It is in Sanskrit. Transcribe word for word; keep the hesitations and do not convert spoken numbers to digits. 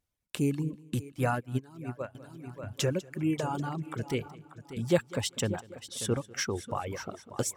केलिङ्ग् इत्यादीनामिव जलक्रीडानां कृते यः कश्चन सुरक्षोपायः अस्ति